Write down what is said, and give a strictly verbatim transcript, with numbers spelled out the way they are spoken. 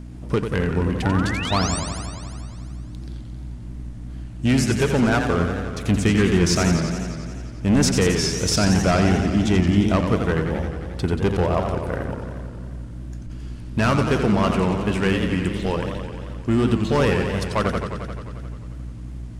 Put variable return to the client. Use the Piffle mapper to configure the assignment. In this case, assign the value of the E J B output variable to the Piffle output variable. Now the Piffle module is ready to be deployed. We will deploy it as part of a